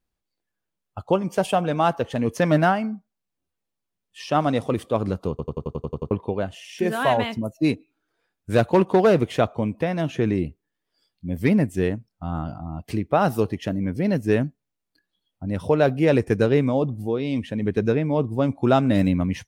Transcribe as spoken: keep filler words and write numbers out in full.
הכל נמצא שם למטה, כשאני יוצא מעיניים, שם אני יכול לפתוח דלתות. הכל קורה, השפע עוצמתי. והכל קורה, וכשהקונטיינר שלי מבין את זה, הקליפה הזאת, כשאני מבין את זה, אני יכול להגיע לתדרים מאוד גבוהים, כשאני בתדרים מאוד גבוהים, כולם נהנים, המשפחה